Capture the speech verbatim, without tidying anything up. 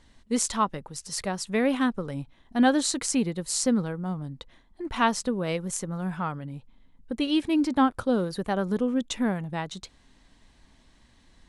This topic was discussed very happily, and others succeeded of similar moment, and passed away with similar harmony. But the evening did not close without a little return of agitation.